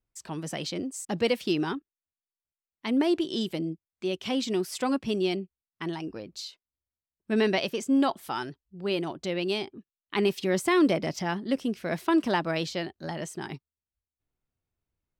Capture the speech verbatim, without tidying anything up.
conversations, a bit of humour, and maybe even the occasional strong opinion and language. Remember, if it's not fun, we're not doing it. And if you're a sound editor looking for a fun collaboration, let us know.